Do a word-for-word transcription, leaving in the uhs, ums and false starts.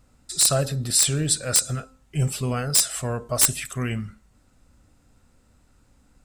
cited this series as an influence for Pacific Rim.